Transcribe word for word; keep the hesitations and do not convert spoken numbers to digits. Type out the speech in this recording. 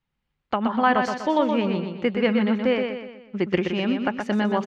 tomhle rozpoložení ty dvě minuty vydržím, tak se mi vlastně